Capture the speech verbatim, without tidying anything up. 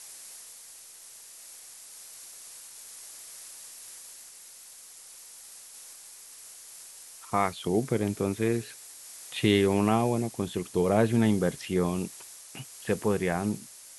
Ah, súper. Entonces, si una buena constructora hace una inversión, se podrían